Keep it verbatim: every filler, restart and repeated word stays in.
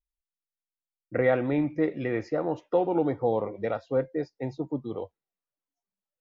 Realmente le deseamos todo lo mejor de las suertes en su futuro.